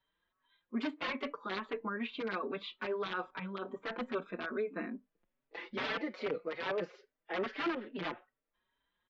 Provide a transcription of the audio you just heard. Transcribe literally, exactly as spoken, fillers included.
We're just back to classic Murder, She Wrote, which I love. I love this episode for that reason. Yeah, I did too. Like I was, I was kind of, you know,